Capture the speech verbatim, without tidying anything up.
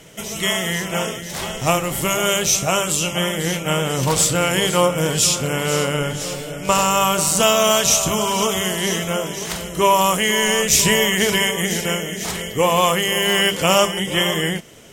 حرفش تضمین حسین و عشقه، مزهش تو اینه گاهی شیرینه گاهی غمگین.